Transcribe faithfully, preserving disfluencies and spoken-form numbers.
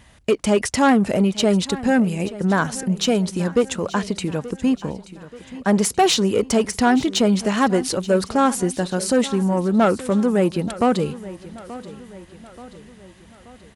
It takes time for any change to permeate the mass and change the habitual attitude of the people. And especially it takes time to change the habits of those classes that are socially more remote from the radiant body.